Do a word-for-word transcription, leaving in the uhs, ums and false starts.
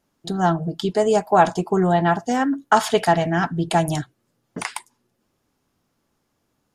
ditudan Wikipediako artikuluen artean Afrikarena bikaina.